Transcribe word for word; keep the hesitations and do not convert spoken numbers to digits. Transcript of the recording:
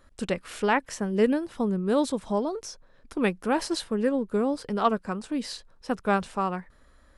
to take flax and linen from the mills of Holland to make dresses for little girls in other countries, said grandfather.